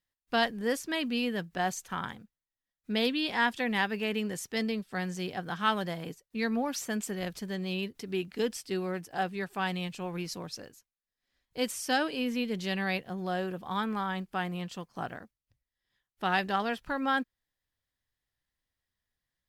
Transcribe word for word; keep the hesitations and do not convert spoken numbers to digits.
but this may be the best time. Maybe after navigating the spending frenzy of the holidays, you're more sensitive to the need to be good stewards of your financial resources. It's so easy to generate a load of online financial clutter. five dollars per month